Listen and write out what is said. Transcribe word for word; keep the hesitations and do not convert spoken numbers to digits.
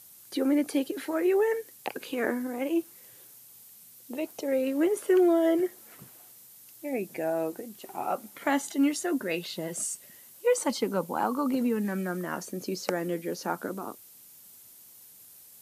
Do you want me to take it for you, Win? Look here, ready? Victory. Winston won. There you go. Good job. Preston, you're so gracious. You're such a good boy. I'll go give you a num-num now since you surrendered your soccer ball.